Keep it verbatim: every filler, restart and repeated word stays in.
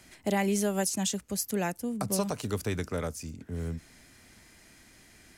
realizować naszych postulatów. A bo... co takiego w tej deklaracji y,